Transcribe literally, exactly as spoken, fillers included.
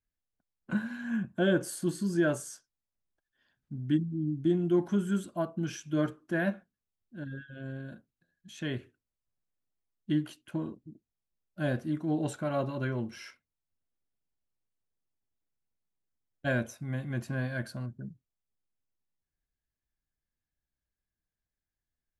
Evet, susuz yaz. Bin- 1964'te eee, şey ilk to- evet ilk o Oscar adı adayı olmuş. Evet, Me- Metin Aksan'ın filmi.